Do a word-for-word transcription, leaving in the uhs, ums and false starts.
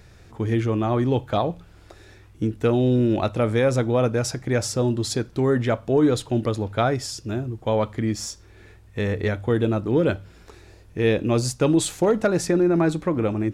regional e local. Então, através agora dessa criação do setor de apoio às compras locais, né, do qual a Cris é, é a coordenadora, é, nós estamos fortalecendo ainda mais o programa, né?